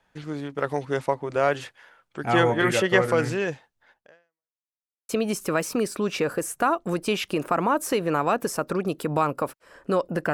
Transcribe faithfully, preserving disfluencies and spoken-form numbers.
inclusive para concluir a faculdade, porque Ah, eu, eu cheguei a obrigatório, né? fazer. В семидесяти восьми случаях из ста в утечке информации виноваты сотрудники банков, но доказательств